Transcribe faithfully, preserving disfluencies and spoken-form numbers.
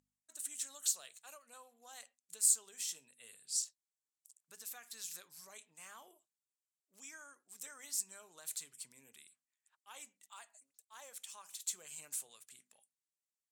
what the future looks like. I don't know what the solution is. But the fact is that right now, we're there is no LeftTube community. I, I, I have talked to a handful of people.